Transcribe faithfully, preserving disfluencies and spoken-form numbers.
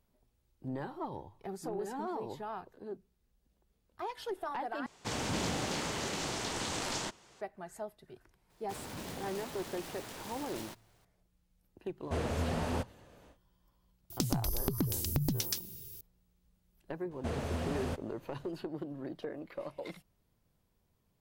No. And so it was no. complete shock. I actually found I that I expect myself to be. Yes, and I remember they kept calling people on the staff about it, and um, everyone disappeared from their phones and wouldn't return calls.